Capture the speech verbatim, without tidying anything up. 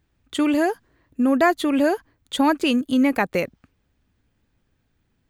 ᱪᱩᱞᱦᱟᱹ, ᱱᱩᱰᱟᱹ ᱪᱩᱞᱦᱟᱹ, ᱪᱷᱚᱸᱪ ᱤᱧ ᱤᱱᱟᱹ ᱠᱟᱛᱮᱫ ᱾